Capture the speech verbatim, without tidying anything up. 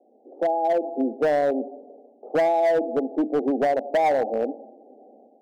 crowds, he's drawing crowds and people who want to follow him.